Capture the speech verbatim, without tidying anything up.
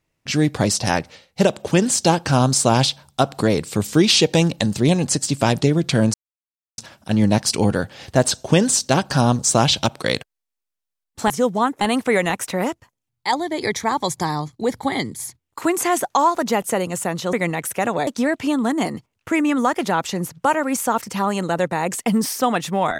luxury price tag. Hit up quince.com slash upgrade for free shipping and three sixty-five day returns on your next order. That's quince.com slash upgrade. Plus, you'll want planning for your next trip? Elevate your travel style with Quince. Quince has all the jet-setting essentials for your next getaway, like European linen, premium luggage options, buttery soft Italian leather bags, and so much more.